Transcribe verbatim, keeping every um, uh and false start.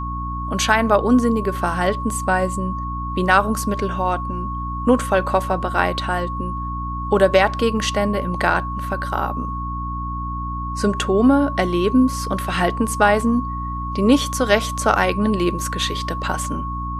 und scheinbar unsinnige Verhaltensweisen wie Nahrungsmittelhorten, Notfallkoffer bereithalten oder Wertgegenstände im Garten vergraben. Symptome, Erlebens- und Verhaltensweisen, die nicht so recht zur eigenen Lebensgeschichte passen